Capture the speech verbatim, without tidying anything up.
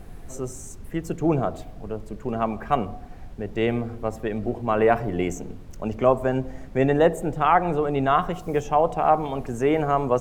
dass es viel zu tun hat oder zu tun haben kann mit dem, was wir im Buch Maleachi lesen. Und ich glaube, wenn wir in den letzten Tagen so in die Nachrichten geschaut haben und gesehen haben, was